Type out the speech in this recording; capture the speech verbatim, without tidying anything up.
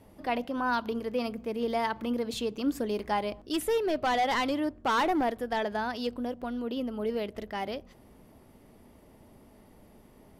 கிடைக்குமா அப்படிங்கிறது எனக்கு தெரியல அப்படிங்கிற விஷயத்தையும் சொல்லியிருக்காரு. இசையமைப்பாளர் அனிருத் பாட மறுத்ததால தான் இயக்குனர் பொன்முடி இந்த முடிவை எடுத்திருக்காரு.